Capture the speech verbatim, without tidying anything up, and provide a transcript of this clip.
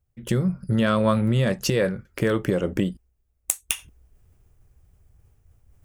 nyang wang mia acel kelo pyera abic.